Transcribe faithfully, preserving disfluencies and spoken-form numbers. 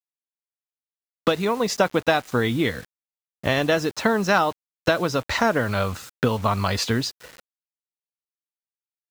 But he only stuck with that for a year. And as it turns out, that was a pattern of Bill von Meister's.